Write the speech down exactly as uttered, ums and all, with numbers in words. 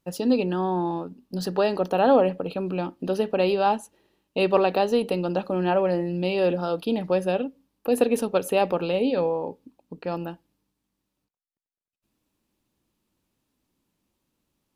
sensación de que no, no se pueden cortar árboles, por ejemplo. Entonces por ahí vas eh, por la calle y te encontrás con un árbol en el medio de los adoquines, ¿puede ser? ¿Puede ser que eso por- sea por ley o, o qué onda?